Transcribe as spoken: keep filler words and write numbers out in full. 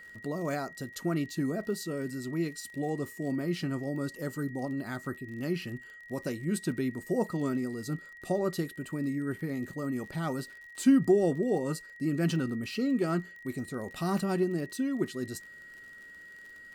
blow out to twenty-two episodes as we explore the formation of almost every modern African nation, what they used to be before colonialism, politics between the European colonial powers, two Boer wars, the invention of the machine gun. We can throw apartheid in there too, which leads us...